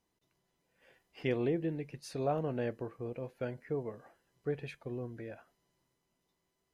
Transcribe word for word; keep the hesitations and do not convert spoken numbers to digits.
He lived in the Kitsilano neighbourhood of Vancouver, British Columbia.